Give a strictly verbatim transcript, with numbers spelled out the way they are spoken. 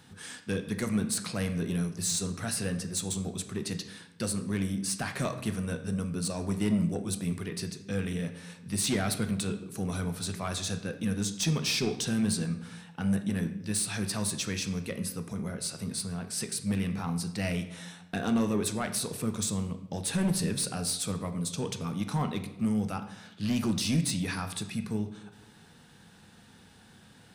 The, the government's claim that, you know, this is unprecedented, this wasn't what was predicted, doesn't really stack up, given that the numbers are within what was being predicted earlier this year. I've spoken to a former Home Office advisor who said that, you know, there's too much short-termism, and that, you know, this hotel situation we're getting to the point where it's, I think it's something like six million pounds a day. And although it's right to sort of focus on alternatives, as Suella Braverman has talked about, you can't ignore that legal duty you have to people